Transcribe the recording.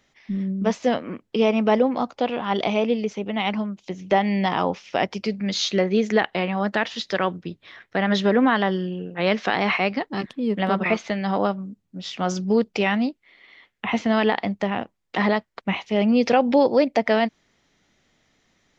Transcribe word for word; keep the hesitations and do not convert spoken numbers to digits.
مم. بس م- يعني بلوم اكتر على الاهالي اللي سايبين عيالهم في الزن او في اتيتيود مش لذيذ. لا يعني هو انت عارفش تربي، فانا مش بلوم على العيال في اي حاجه. اكيد لما طبعا. بحس ان هو مش مظبوط يعني، بحس ان هو لا، انت اهلك محتاجين يتربوا وانت كمان